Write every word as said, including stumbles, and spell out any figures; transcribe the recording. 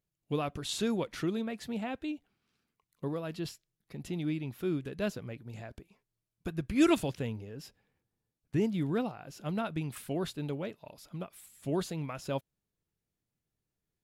Will I pursue what truly makes me happy? Or will I just continue eating food that doesn't make me happy? But the beautiful thing is, then you realize I'm not being forced into weight loss. I'm not forcing myself.